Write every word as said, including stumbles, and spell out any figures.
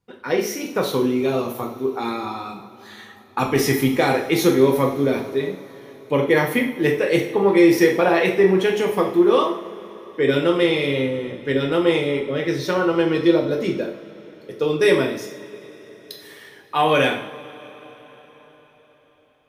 Ahí sí estás obligado a, factu- a, a especificar eso que vos facturaste, porque a F I P le está- es como que dice, para, este muchacho facturó, pero no me, pero no me, ¿cómo es que se llama? No me metió la platita. Es todo un tema ese. Ahora,